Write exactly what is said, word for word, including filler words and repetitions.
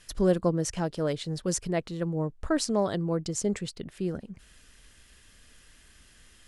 His political miscalculations was connected to more personal and more disinterested feeling.